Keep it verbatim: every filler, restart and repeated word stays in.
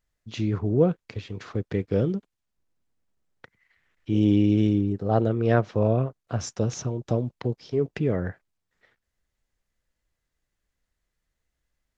de rua que a gente foi pegando. E lá na minha avó a situação tá um pouquinho pior.